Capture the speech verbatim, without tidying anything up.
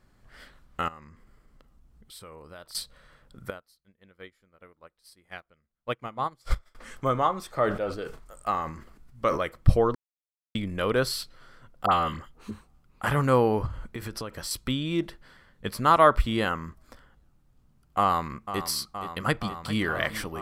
Um, so that's that's an innovation that I would like to see happen. Like my mom's, my mom's car does it, um, but like poorly. You notice, um, I don't know if it's like a speed. It's not R P M. Um, it's um, it, it might be um, gear actually.